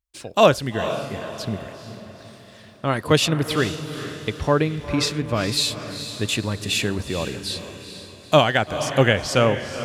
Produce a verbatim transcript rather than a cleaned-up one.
Oh, it's going to be great. Yeah, it's going to be great. All right, question number three. A parting piece of advice that you'd like to share with the audience. Oh, I got this. Okay, so